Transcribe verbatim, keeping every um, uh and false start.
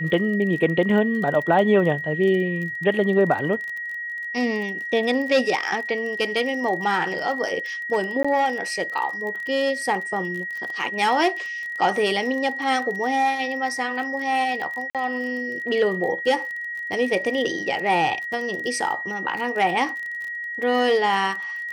cạnh tranh, mình nghĩ cạnh tranh hơn bán offline nhiều nhỉ, tại vì rất là nhiều người bán luôn. Ừ, cạnh tranh về giá, cạnh cạnh tranh về mẫu mã nữa, với mỗi mua nó sẽ có một cái sản phẩm khác nhau ấy. Có thể là mình nhập hàng của mùa hè nhưng mà sang năm mùa hè nó không còn bị lỗi bột kia, là mình phải thanh lý giá rẻ trong những cái shop mà bán hàng rẻ. Rồi là